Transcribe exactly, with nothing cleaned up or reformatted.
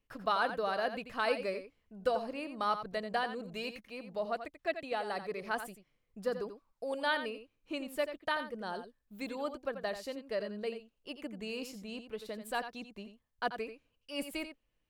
ਅਖ਼ਬਾਰ ਦੁਆਰਾ ਦਿਖਾਏ ਗਏ ਦੋਹਰੇ ਮਾਪਦੰਡਾਂ ਨੂੰ ਦੇਖ ਕੇ ਬਹੁਤ ਘਟੀਆ ਲੱਗ ਰਿਹਾ ਸੀ ਜਦੋਂ ਉਨ੍ਹਾਂ ਨੇ ਹਿੰਸਕ ਢੰਗ ਨਾਲ ਵਿਰੋਧ ਪ੍ਰਦਰਸ਼ਨ ਕਰਨ ਲਈ ਇੱਕ ਦੇਸ਼ ਦੀ ਪ੍ਰਸ਼ੰਸਾ ਕੀਤੀ ਅਤੇ ਇਸੇ